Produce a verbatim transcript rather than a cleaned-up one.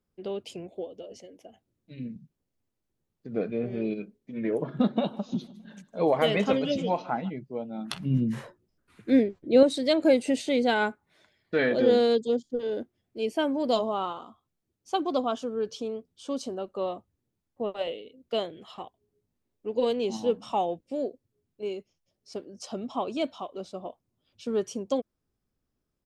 都挺火的现在。嗯，是的，真是顶流。哎，我还没怎么听过韩语歌呢。嗯嗯，你有时间可以去试一下啊。对，或者就是你散步的话，散步的话是不是听抒情的歌会更好？如果你是跑步，哦、你什晨跑、夜跑的时候，是不是听动？